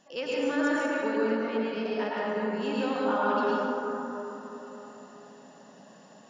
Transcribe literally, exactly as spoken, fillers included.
es más frecuentemente atribuido a Orión.